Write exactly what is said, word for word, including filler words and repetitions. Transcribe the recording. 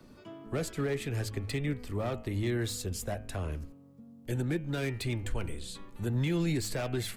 Restoration has continued throughout the years since that time. In the mid nineteen twenties, the newly established